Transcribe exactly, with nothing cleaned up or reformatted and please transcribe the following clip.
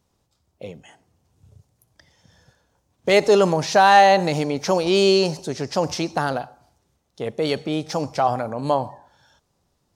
Amen. 别对了蒙晒，你还没冲一，就是冲其他了，给别也比冲着那种梦。